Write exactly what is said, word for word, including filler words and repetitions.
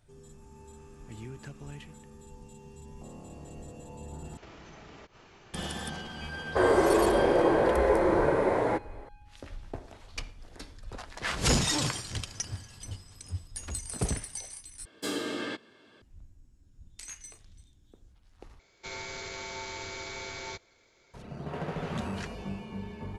Are you a double agent?